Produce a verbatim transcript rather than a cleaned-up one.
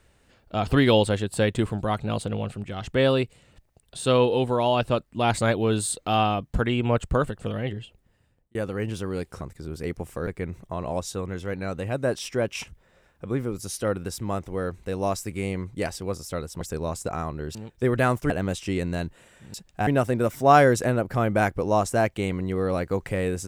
Uh, three goals, I should say, two from Brock Nelson and one from Josh Bailey. So overall, I thought last night was uh, pretty much perfect for the Rangers. Yeah, the Rangers are really clumped because it was April first and on all cylinders right now. They had that stretch, I believe it was the start of this month, where they lost the game. Yes, it was the start of this month. They lost the Islanders. Mm-hmm. They were down three at M S G, and then three nothing to the Flyers, ended up coming back, but lost that game, and you were like, okay, this